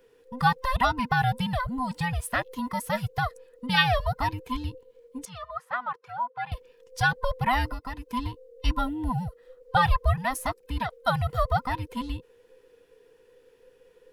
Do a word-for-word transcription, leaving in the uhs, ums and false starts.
ଗତ ରବିବାର ଦିନ ମୁଁ ଜଣେ ସାଥୀଙ୍କ ସହିତ ବ୍ୟାୟାମ କରିଥିଲି, ଯିଏ ମୋ ସାମର୍ଥ୍ୟ ଉପରେ ଚାପ ପ୍ରୟୋଗ କରିଥିଲେ ଏବଂ ମୁଁ ପରିପୂର୍ଣ୍ଣ ଶକ୍ତିର ଅନୁଭବ କରିଥିଲି।